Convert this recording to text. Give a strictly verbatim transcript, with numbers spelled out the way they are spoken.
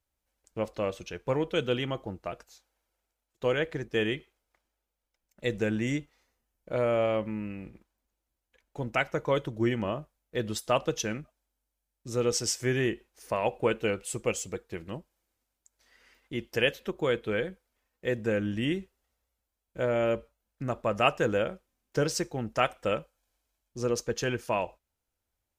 в този случай. Първото е дали има контакт. Втория критерий е дали ем, контакта, който го има, е достатъчен, за да се свири фал, което е супер субективно. И третото, което е, е дали е, нападателя търси контакта, за да спечели фал.